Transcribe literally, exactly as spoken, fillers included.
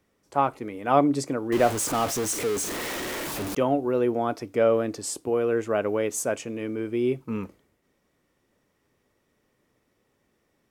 talk to me. And I'm just going to read out the synopsis because I don't really want to go into spoilers right away. It's such a new movie. Mm.